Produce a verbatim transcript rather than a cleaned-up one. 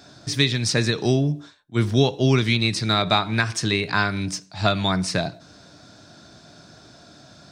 This vision says it all with what all of you need to know about Natalie and her mindset.